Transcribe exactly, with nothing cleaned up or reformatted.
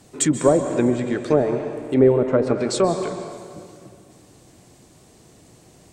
too bright for the music you're playing, you may want to try something softer.